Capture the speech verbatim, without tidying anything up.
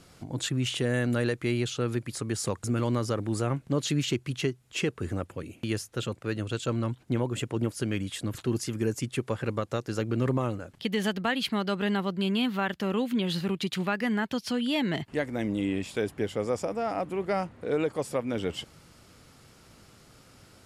Oczywiście najlepiej jeszcze wypić sobie sok z melona, z arbuza. No oczywiście picie ciepłych napoi jest też odpowiednią rzeczą. No, nie mogą się podniowcy mylić. No, w Turcji, w Grecji ciepła herbata to jest jakby normalne. Kiedy zadbaliśmy o dobre nawodnienie, warto również zwrócić uwagę na to, co jemy. Jak najmniej jeść, to jest pierwsza zasada, a druga lekostrawne rzeczy.